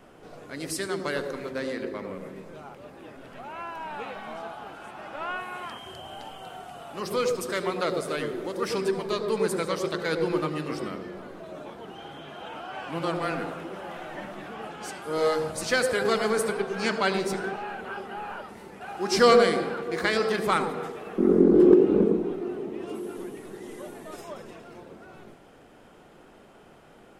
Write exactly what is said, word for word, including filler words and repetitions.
Они все нам порядком надоели, по-моему. Ну что ж, пускай мандаты сдают. Вот вышел депутат Думы и сказал, что такая Дума нам не нужна. Ну, нормально. Сейчас перед вами выступит не политик. Ученый Михаил Гельфанд.